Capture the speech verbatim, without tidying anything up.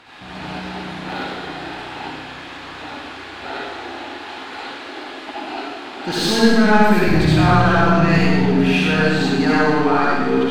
The slim brown figures piled out the maple with shreds of yellow white